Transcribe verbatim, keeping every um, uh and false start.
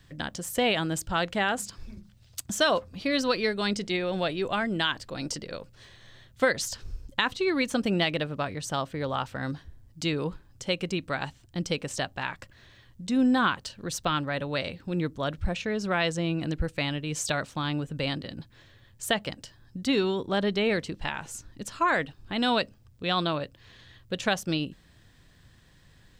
not to say on this podcast. So here's what you're going to do and what you are not going to do. First, after you read something negative about yourself or your law firm, do take a deep breath and take a step back. Do not respond right away when your blood pressure is rising and the profanities start flying with abandon. Second, do let a day or two pass. It's hard. I know it. We all know it. But trust me,